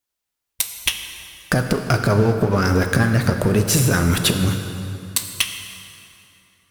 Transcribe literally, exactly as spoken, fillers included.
Kato akaba okubanza kandi akakora ekizamu kimwe.